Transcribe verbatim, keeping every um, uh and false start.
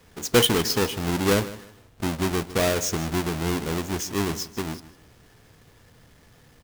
especially like social media, through Google Plus and Google Meet. Like it was just, it was, it was